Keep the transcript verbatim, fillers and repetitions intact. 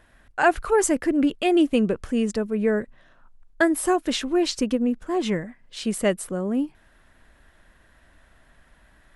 Of course I couldn't be anything but pleased over your unselfish wish to give me pleasure, she said slowly.